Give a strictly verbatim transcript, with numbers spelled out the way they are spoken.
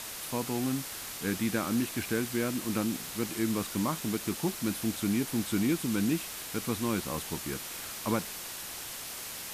Forderungen, äh, die da an mich gestellt werden, und dann wird eben was gemacht und wird geguckt, wenn es funktioniert, funktioniert es, und wenn nicht, wird was Neues ausprobiert. Aber